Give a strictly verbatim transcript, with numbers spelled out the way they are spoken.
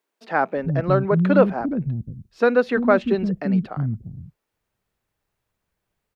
happened and learn what could have happened. Send us your questions anytime.